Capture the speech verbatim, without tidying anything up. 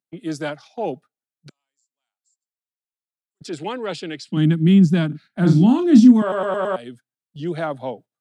is that hope dies last. Which, as one Russian explained, it means that as long as you are alive, you have hope.